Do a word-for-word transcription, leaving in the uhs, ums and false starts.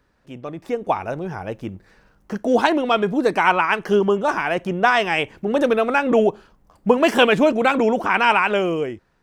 กินตอนนี้เที่ยงกว่าแล้วไม่หาอะไรกินคือกูให้มึงมาเป็นผู้จัดการร้านคือมึงก็หาอะไรกินได้ไงมึงไม่จำเป็นต้องมานั่งดูมึงไม่เคยมาช่วยกูนั่งดูลูกค้าหน้าร้านเลย